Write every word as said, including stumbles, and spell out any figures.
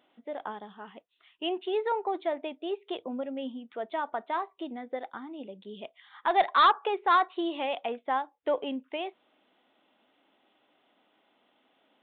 नजर आ रहा है। इन चीजों को चलते तीस की उम्र में ही त्वचा पचास की नजर आने लगी है। अगर आपके साथ ही है ऐसा तो इन फेस